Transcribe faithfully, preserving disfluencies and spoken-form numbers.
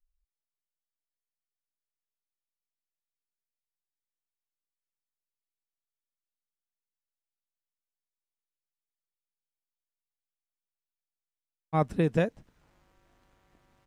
מעטרי ט'